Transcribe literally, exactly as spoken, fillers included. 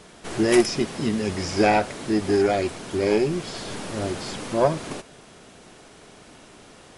Place it in exactly the right place, right spot.